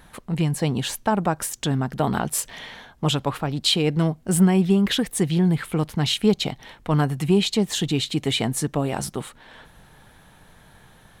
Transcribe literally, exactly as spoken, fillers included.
Więcej niż Starbucks czy McDonald's. Może pochwalić się jedną z największych cywilnych flot na świecie. Ponad dwieście trzydzieści tysięcy pojazdów.